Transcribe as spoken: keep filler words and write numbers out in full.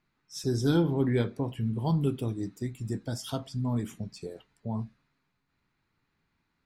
Ses œuvres lui apportent une grande notoriété qui dépasse rapidement les frontières.